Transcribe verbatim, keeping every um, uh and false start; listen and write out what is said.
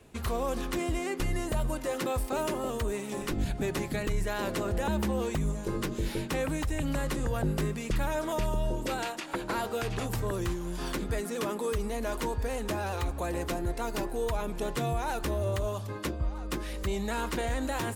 Because Philippines I could take go far away. Baby Kaliza, I go die for you. Everything I do and baby come over, I go do for you. Mpenzi wangu inenda kupenda, kwa leba nataka kuwa mtoto wako. Ninapenda